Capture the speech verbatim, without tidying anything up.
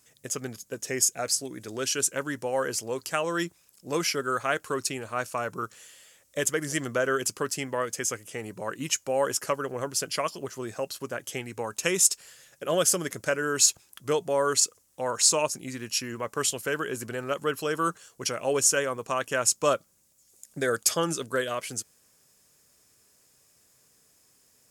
and something that tastes absolutely delicious. Every bar is low calorie, low sugar, high protein, and high fiber. And to make things even better, it's a protein bar that tastes like a candy bar. Each bar is covered in one hundred percent chocolate, which really helps with that candy bar taste. And unlike some of the competitors, Built Bars are soft and easy to chew. My personal favorite is the banana nut bread flavor, which I always say on the podcast, but there are tons of great options.